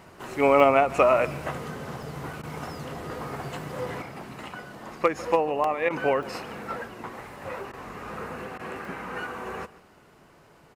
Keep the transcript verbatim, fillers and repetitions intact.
Let's go in on that side. This place is full of a lot of imports.